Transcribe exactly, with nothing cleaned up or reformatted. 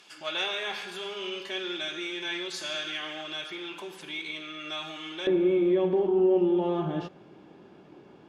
ولا يحزنك الذين يسارعون في الكفر إنهم لن يضروا الله